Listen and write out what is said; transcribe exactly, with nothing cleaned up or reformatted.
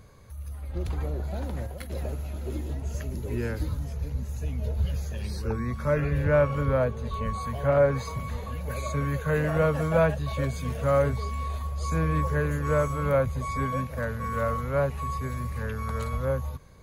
Yeah. So we can't remember that because so we can't remember that because so we can't remember that so we can't remember that so we can't remember that.